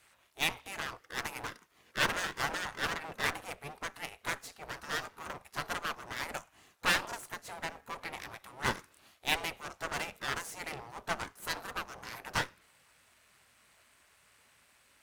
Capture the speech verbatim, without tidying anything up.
என் D Rao அடங்கினார். அவரின் அடியை பின்பற்றி கட்சிக்கு வந்ததாக கூறும் சந்திரபாபு நாயுடு காங்கிரஸ் கட்சியுடன் கூட்டணி அமைத்துள்ளார். என்னை பொறுத்தவரை அரசியலில் மூத்தவர் சந்திரபாபு நாயுடு தான்.